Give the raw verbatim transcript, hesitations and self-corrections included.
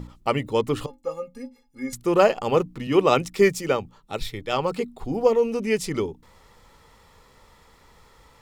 আমি গত সপ্তাহান্তে রেস্তোরাঁয় আমার প্রিয় লাঞ্চ খেয়েছিলাম আর সেটা আমাকে খুব আনন্দ দিয়েছিল।